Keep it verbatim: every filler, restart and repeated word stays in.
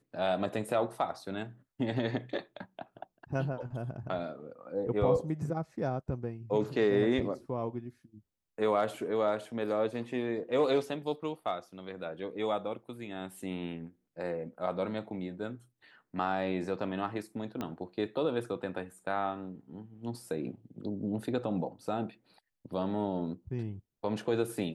Ah, mas tem que ser algo fácil, né? Ah, Eu posso eu, me desafiar também, ok. se de repente for algo difícil. Eu acho, eu acho melhor a gente. Eu, eu sempre vou pro fácil, na verdade. Eu, eu adoro cozinhar, assim. É, eu adoro minha comida, mas eu também não arrisco muito, não, porque toda vez que eu tento arriscar, não, não sei, não, não fica tão bom, sabe? Vamos, Sim. vamos de coisa assim.